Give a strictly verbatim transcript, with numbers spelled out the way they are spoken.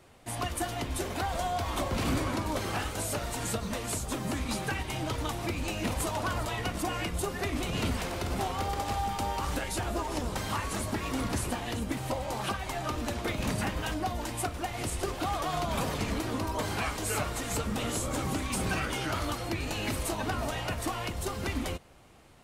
It's my time to go. You and the search is a mystery. Standing on my feet, it's so hard when I try to be me. Oh, deja vu, I just been this time before. Higher on the beat, and I know it's a place to go. You and the search is a mystery. Standing on my feet, it's so hard when I try to be me.